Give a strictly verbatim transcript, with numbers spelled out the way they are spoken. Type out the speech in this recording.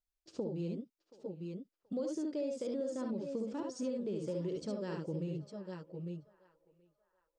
Phổ biến, phổ biến. Mỗi sư kê sẽ đưa ra một phương pháp riêng để rèn luyện cho gà của mình.